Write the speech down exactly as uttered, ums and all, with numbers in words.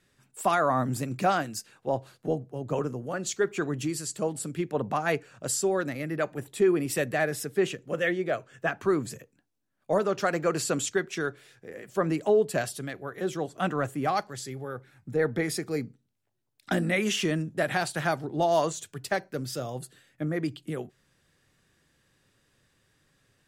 firearms and guns. Well, we'll we'll go to the one scripture where Jesus told some people to buy a sword and they ended up with two, and he said that is sufficient. Well, there you go. That proves it. Or they'll try to go to some scripture from the Old Testament where Israel's under a theocracy, where they're basically a nation that has to have laws to protect themselves, and maybe, you know,